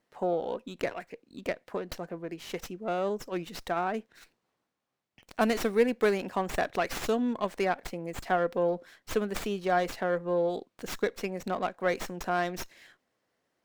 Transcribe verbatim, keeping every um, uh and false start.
poor, you get like a, you get put into like a really shitty world, or you just die. And it's a really brilliant concept. Like, some of the acting is terrible, some of the C G I is terrible, the scripting is not that great sometimes,